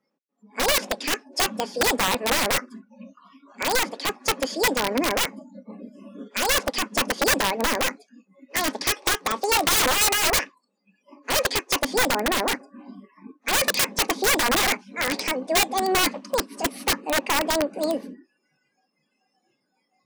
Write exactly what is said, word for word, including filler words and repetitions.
I have to cut just the finger of Manila. I have to cut just the finger of Manila. I have to cut just the finger of Manila. I have to cut just the finger of Manila. I have to cut just the finger of Manila. I have to cut just the finger of Manila. Oh, I can't do it anymore. Please just stop the recording, please.